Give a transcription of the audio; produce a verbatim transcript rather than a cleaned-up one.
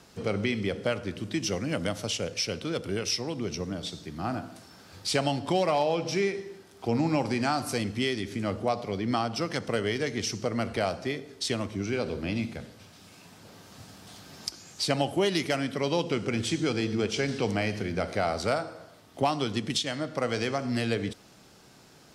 Per bimbi aperti tutti i giorni noi abbiamo scelto di aprire solo due giorni alla settimana. Siamo ancora oggi con un'ordinanza in piedi fino al quattro di maggio che prevede che i supermercati siano chiusi la domenica. Siamo quelli che hanno introdotto il principio dei duecento metri da casa quando il D P C M prevedeva nelle vicine.